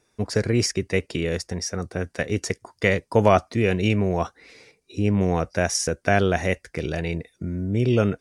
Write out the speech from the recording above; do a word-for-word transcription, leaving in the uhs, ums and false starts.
tutkimuksen riskitekijöistä, niin sanotaan, että itse kokee kovaa työn imua, imua tässä tällä hetkellä, niin milloin